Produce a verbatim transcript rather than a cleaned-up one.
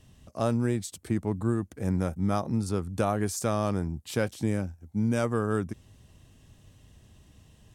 unreached people group in the mountains of Dagestan and Chechnya have never heard the